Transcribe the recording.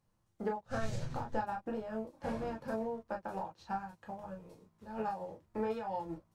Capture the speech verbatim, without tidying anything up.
ยกให้ก็จะรับเลี้ยงทั้งแม่ทั้งลูกไปตลอดชาติเขาว่าอย่างนี้แล้วเราไม่ยอม